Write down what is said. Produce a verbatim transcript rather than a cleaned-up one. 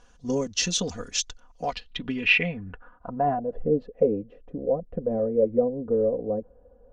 Lord Chislehurst ought to be ashamed, a man of his age, to want to marry a young girl like